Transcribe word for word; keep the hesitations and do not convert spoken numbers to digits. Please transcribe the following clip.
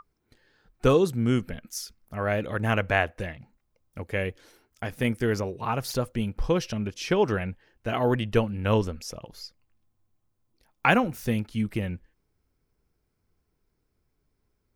Those movements, all right, are not a bad thing, okay? I think there is a lot of stuff being pushed onto children that already don't know themselves. I don't think you can